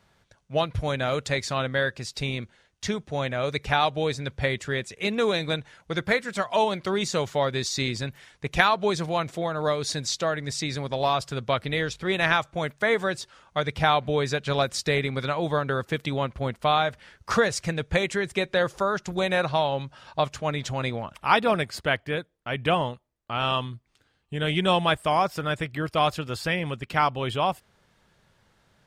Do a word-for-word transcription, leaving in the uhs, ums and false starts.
one point oh takes on America's team two point oh, the Cowboys and the Patriots in New England, where the Patriots are oh and three so far this season. The Cowboys have won four in a row since starting the season with a loss to the Buccaneers. Three and a half point favorites are the Cowboys at Gillette Stadium with an over-under of fifty-one point five. Chris, can the Patriots get their first win at home of twenty twenty-one? I don't expect it. I don't. Um, you know, you know my thoughts, and I think your thoughts are the same with the Cowboys off.